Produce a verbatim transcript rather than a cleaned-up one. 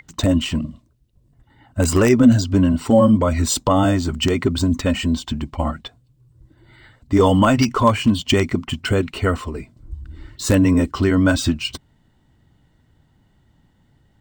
the tension, as Laban has been informed by his spies of Jacob's intentions to depart. The Almighty cautions Jacob to tread carefully, sending a clear message